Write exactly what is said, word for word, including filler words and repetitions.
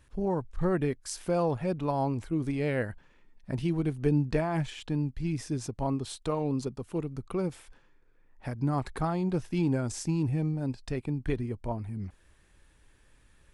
Poor Perdix fell headlong through the air, and he would have been dashed in pieces upon the stones at the foot of the cliff, had not kind Athena seen him and taken pity upon him.